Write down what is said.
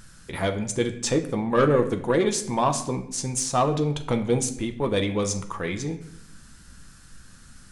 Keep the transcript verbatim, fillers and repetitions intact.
It heavens, did it take the murder of the greatest Moslem since Saladin to convince people that he wasn't crazy?